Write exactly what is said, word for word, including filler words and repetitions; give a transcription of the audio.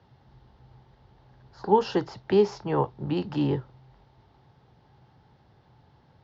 слушать песню беги